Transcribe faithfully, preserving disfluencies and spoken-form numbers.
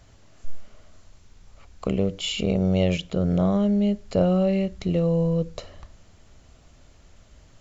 включи между нами тает лед.